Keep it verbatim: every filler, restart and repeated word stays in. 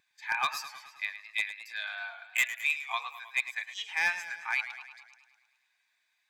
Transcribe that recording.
house and, and uh, envy all of the things that he has that I don't.